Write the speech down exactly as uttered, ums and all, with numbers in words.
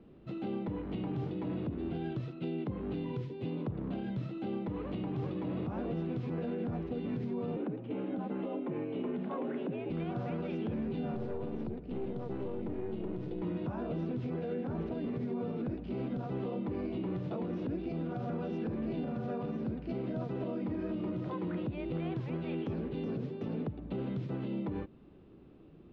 Propriété musée.